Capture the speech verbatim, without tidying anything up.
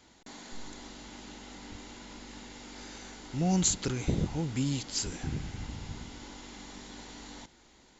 монстры убийцы